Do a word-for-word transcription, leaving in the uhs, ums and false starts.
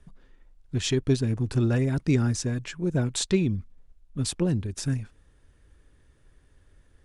The ship is able to lay at the ice edge without steam, a splendid save.